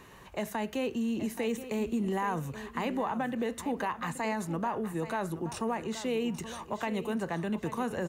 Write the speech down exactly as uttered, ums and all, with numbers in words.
efake iface in love hayibo abantu bethuka asayazi noba uVuyokazi uthrowa ishade okanye kwenzeka ntoni because